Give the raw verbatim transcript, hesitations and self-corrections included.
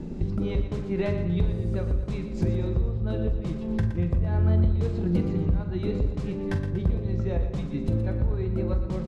Точнее, потерять ее нельзя влюбиться, ее нужно любить. Нельзя на нее сердиться, не надо ее сердить. Ее нельзя обидеть, такое невозможно.